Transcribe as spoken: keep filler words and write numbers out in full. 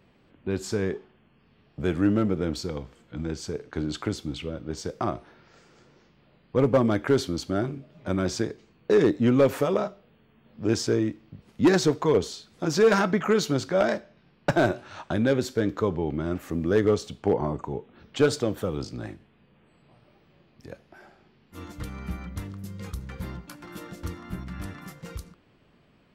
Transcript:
they'd say, they'd remember themselves, and they'd say, because it's Christmas, right? They'd say, ah, what about my Christmas, man? And I say, hey, you love fella? They say, yes, of course. I say, happy Christmas, guy. I never spent kobo, man, from Lagos to Port Harcourt, just on fella's name. Yeah.